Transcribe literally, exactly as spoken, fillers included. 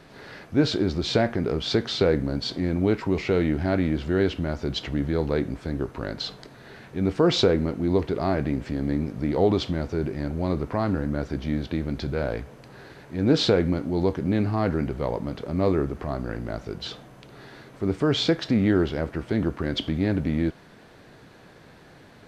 This is the second of six segments in which we'll show you how to use various methods to reveal latent fingerprints. In the first segment, we looked at iodine fuming, the oldest method and one of the primary methods used even today. In this segment, we'll look at ninhydrin development, another of the primary methods. For the first sixty years after fingerprints began to be used,